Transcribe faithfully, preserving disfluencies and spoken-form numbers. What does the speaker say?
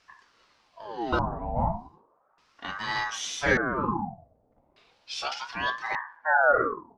seventy-three